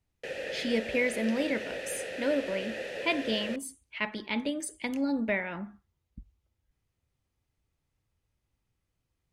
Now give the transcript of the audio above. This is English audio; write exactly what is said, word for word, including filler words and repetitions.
She appears in later books, notably "Head Games", "Happy Endings", and "Lungbarrow".